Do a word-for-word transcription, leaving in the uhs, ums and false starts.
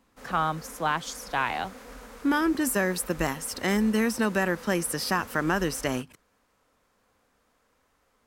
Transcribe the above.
com slash style. Mom deserves the best, and there's no better place to shop for Mother's Day